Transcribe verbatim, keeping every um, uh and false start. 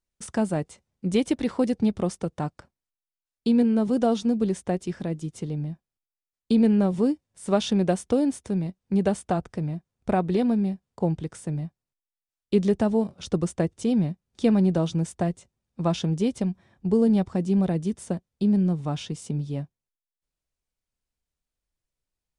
сказать: дети приходят не просто так. Именно вы должны были стать их родителями. Именно вы с вашими достоинствами, недостатками, проблемами, комплексами. И для того, чтобы стать теми, кем они должны стать, вашим детям было необходимо родиться именно в вашей семье.